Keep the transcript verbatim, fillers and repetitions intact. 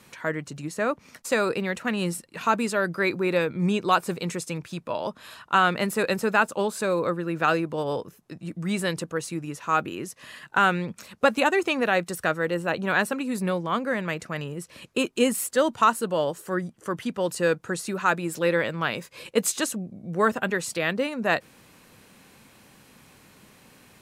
harder to do so. So in your twenties, hobbies are a great way to meet lots of interesting people. Um, and so and so that's also a really valuable reason to pursue these hobbies. Um, but the other thing that I've discovered is that, you know, as somebody who's no longer in my twenties, it is still possible for for people to pursue hobbies later in life. It's just worth understanding that